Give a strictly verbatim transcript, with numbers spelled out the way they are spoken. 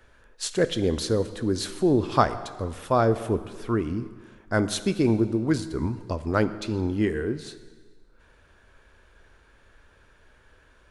Stretching himself to his full height of five foot three, and speaking with the wisdom of nineteen years,